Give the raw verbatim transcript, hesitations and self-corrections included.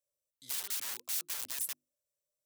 ಎಲ್ಲರೂ ಆಲ್ಬಂಗೆ